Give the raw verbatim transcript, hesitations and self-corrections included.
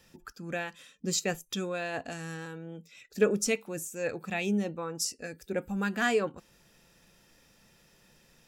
które doświadczyły, um, które uciekły z Ukrainy, bądź które pomagają